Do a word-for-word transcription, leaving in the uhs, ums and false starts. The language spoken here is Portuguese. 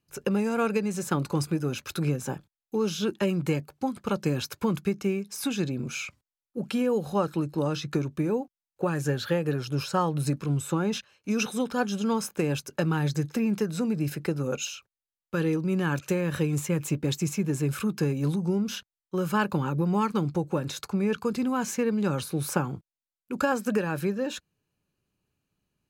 a maior organização de consumidores portuguesa. Hoje, em D E C ponto proteste ponto pt, sugerimos: o que é o rótulo ecológico europeu, quais as regras dos saldos e promoções e os resultados do nosso teste a mais de trinta desumidificadores. Para eliminar terra, insetos e pesticidas em fruta e legumes, lavar com água morna um pouco antes de comer continua a ser a melhor solução. No caso de grávidas,